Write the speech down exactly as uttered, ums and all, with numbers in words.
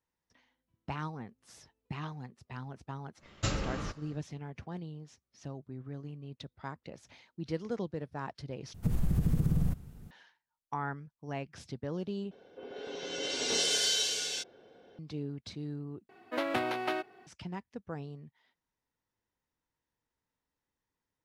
Balance, balance, balance, balance. It starts to leave us in our twenties, so we really need to practice. We did a little bit of that today. Arm, leg stability. Do to connect the brain